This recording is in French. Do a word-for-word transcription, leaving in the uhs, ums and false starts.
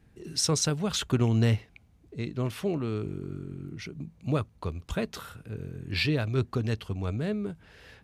sans savoir ce que l'on est. Et dans le fond, le, je, moi, comme prêtre, euh, j'ai à me connaître moi-même